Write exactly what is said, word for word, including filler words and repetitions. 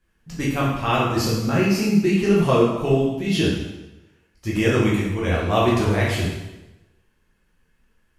to become part of this amazing beacon of hope called Vision. Together we can put our love into action.